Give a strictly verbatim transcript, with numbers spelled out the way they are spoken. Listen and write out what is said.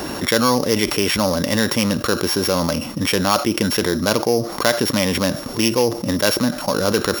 for general, educational, and entertainment purposes only, and should not be considered medical, practice management, legal, investment, or other professional